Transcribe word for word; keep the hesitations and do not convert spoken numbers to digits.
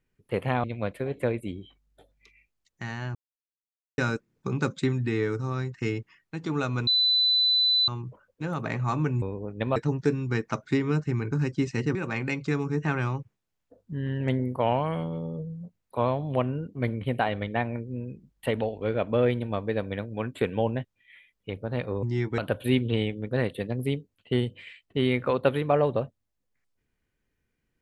Thể thao nhưng mà chưa biết chơi gì. À, giờ vẫn tập gym đều thôi thì nói chung là mình ờm, nếu mà bạn hỏi mình Ừ, nếu mà về thông tin về tập gym á, thì mình có thể chia sẻ cho biết là bạn đang chơi môn thể thao nào không? ừm, mình có có muốn mình hiện tại mình đang chạy bộ với cả bơi, nhưng mà bây giờ mình đang muốn chuyển môn đấy, thì có thể ừ Nhiều về bạn tập gym thì mình có thể chuyển sang gym. Thì thì cậu tập gym bao lâu rồi?